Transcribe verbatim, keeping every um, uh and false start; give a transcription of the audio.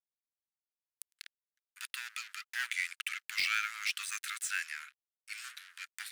To byłby ogień, który pożera aż do zatracenia i mógłby